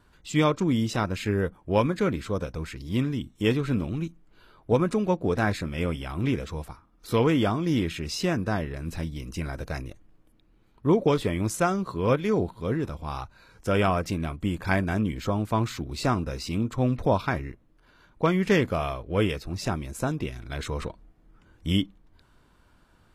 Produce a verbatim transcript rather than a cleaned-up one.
需要注意一下的是，我们这里说的都是阴历，也就是农历。我们中国古代是没有阳历的说法，所谓阳历是现代人才引进来的概念。如果选用三合、六合日的话，则要尽量避开男女双方属相的刑冲迫害日。关于这个，我也从下面三点来说说。一、